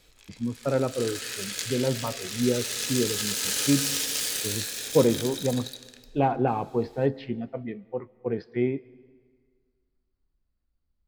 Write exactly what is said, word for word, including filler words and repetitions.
Hicimos para la producción de las baterías y de los microchips. Entonces, por eso, digamos, la, la apuesta de China también por, por este